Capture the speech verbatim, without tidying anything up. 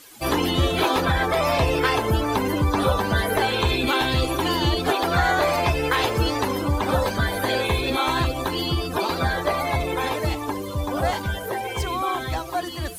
超頑張れてるっ